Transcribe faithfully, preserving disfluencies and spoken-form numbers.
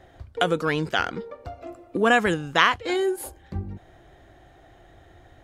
of a green thumb. Whatever that is,